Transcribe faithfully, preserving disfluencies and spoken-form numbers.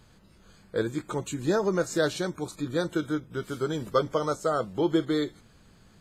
Elle dit, quand tu viens remercier Hachem pour ce qu'il vient de te, de te donner, une bonne parnassa, un beau bébé,